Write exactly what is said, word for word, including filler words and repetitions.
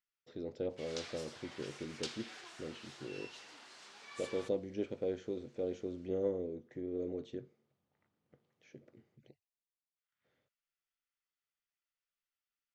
Antérieure pour vraiment faire un truc euh, qualitatif, même si c'est faire quand un budget, je préfère les choses, faire les choses bien euh, que à moitié. Je sais pas.